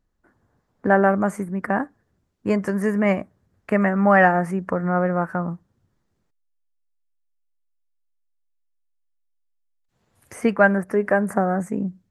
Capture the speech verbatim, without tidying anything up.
la alarma sísmica y entonces me, que me muera así por no haber bajado. Sí, cuando estoy cansada, sí.